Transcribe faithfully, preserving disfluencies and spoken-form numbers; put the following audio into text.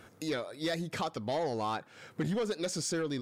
you know, yeah, he caught the ball a lot, but he wasn't necessarily